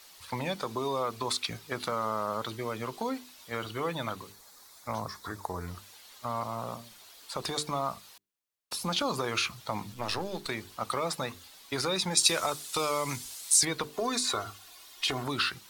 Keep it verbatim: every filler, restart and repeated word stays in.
У меня это было доски. Это разбивание рукой и разбивание ногой. Вот. Прикольно. Соответственно, сначала сдаешь там на желтый, на красный. И в зависимости от цвета пояса, чем выше,